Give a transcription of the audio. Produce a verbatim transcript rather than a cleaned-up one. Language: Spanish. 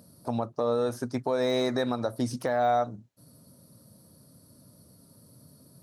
como todo este tipo de demanda física